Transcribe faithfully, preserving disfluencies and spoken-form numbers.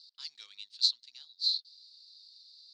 I'm going in for something else.